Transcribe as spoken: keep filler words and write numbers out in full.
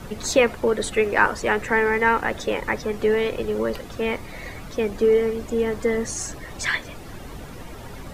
You can't pull the string out. See, I'm trying right now. I can't. I can't do it anyways. I can't. Can't do anything of this.